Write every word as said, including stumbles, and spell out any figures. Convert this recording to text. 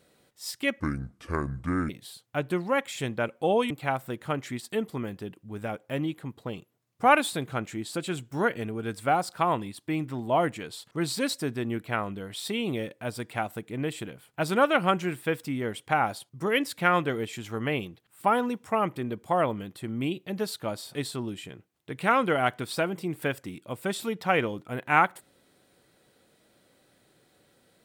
skipping ten days, a direction that all Catholic countries implemented without any complaint. Protestant countries such as Britain, with its vast colonies being the largest, resisted the new calendar, seeing it as a Catholic initiative. As another one hundred fifty years passed, Britain's calendar issues remained, finally prompting the Parliament to meet and discuss a solution. The Calendar Act of seventeen fifty, officially titled an Act